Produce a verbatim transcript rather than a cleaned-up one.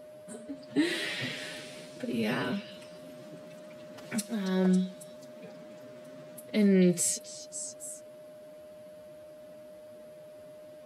But yeah. Um, and